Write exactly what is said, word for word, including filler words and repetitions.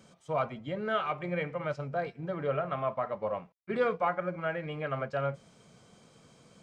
So அது என்ன அப்படிங்கிற இன்ஃபர்மேஷன் தான் இந்த வீடியோவில் நம்ம பார்க்க போகிறோம். வீடியோவை பார்க்கறதுக்கு முன்னாடி நீங்கள் நம்ம சேனல்